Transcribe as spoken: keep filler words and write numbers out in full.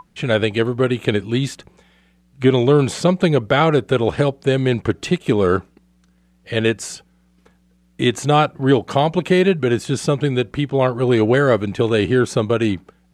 I think everybody can at least going to learn something about it that'll help them in particular. And it's it's not real complicated, but it's just something that people aren't really aware of until they hear somebody